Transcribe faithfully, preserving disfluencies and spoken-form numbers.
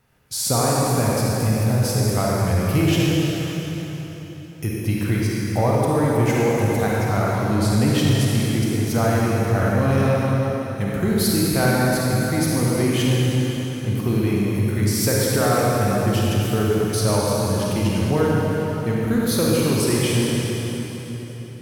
Side effects of antipsychotic medication. It decreased auditory, visual, and tactile hallucinations, decreased anxiety and paranoia, improved sleep patterns, increased motivation, including increased sex drive and ambition to further themselves in education and work, improved socialization,